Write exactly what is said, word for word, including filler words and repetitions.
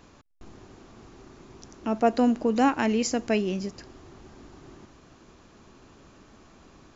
а потом куда алиса поедет